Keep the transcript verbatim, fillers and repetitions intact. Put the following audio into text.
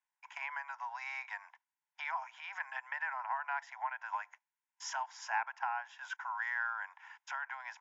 he came into the league, and he he even admitted on Hard Knocks he wanted to like self-sabotage his career and started doing his